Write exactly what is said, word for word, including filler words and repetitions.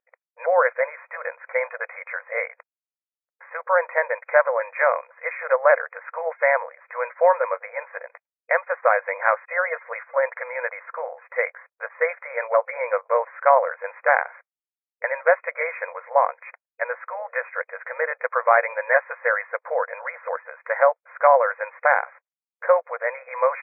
nor if any students came to the teacher's aid. Superintendent Kevin Jones issued a letter to school families to inform them of the incident, emphasizing how seriously Flint Community Schools takes the safety and well-being of both scholars and staff. An investigation was launched, and the school district is committed to providing the necessary support and resources to help scholars and staff cope with any emotional